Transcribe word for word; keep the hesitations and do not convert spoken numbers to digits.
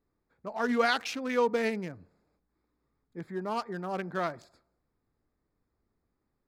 Now, are you actually obeying Him? If you're not, you're not in Christ.